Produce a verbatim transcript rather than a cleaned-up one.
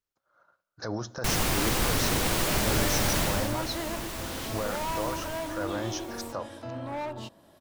Le gusta escribir poesía. Uno de sus poemas, "Where Does Revenge Stop?